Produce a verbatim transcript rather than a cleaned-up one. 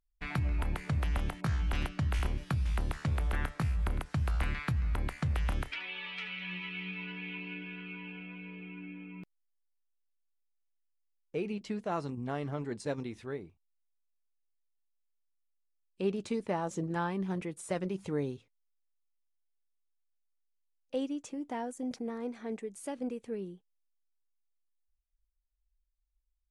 eighty-two thousand nine hundred seventy-three. eighty-two thousand nine hundred seventy-three. eighty-two thousand nine hundred seventy-three.